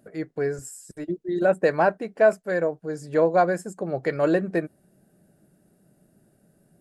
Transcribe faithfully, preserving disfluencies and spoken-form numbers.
Y pues sí, vi las temáticas, pero pues yo a veces como que no le entendí.